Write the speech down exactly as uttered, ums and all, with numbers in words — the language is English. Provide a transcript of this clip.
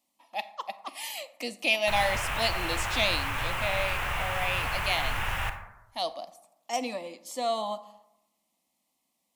Because Kayla and I are splitting this change, okay? All right, again, help us. Anyway, so